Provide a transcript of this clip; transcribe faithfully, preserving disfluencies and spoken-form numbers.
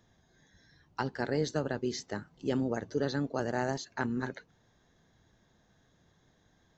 El carrer és d'obra vista i amb obertures enquadrades amb marc rectangular.